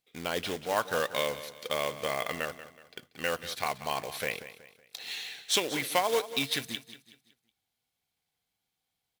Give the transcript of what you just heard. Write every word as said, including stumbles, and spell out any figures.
Nigel Barker of, of uh, America, America's Top Model fame. So we followed each of the